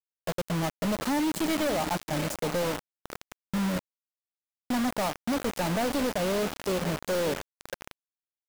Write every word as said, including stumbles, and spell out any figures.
こともあって、もう顔見知りではあったんですけど、うん、まあなんか、猫ちゃん大丈夫だよっていうのと、